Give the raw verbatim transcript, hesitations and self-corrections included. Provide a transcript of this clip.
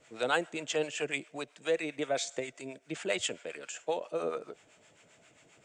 the nineteenth century with very devastating deflation periods. For, uh,